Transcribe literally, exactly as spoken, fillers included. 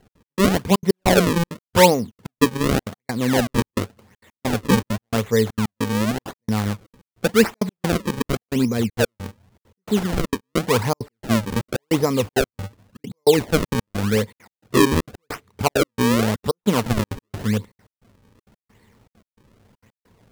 Boom. I got no more kind of paraphrasing on it. But this stuff is not to anybody. This is mental health issues. It's always on the phone. People always put it on there. It's part of the uh, personal conversation.